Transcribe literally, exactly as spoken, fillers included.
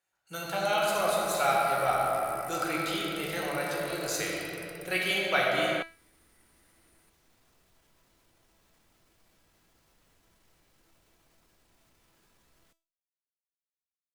नोंथाङा सरासनस्रा एबा गोख्रैथि दैथायहरनायजों लोगोसे ट्रेकिं बायदि